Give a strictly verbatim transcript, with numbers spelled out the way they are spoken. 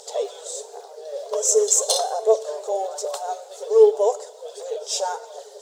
tapes. This is a book called um, The Rule Book, which uh,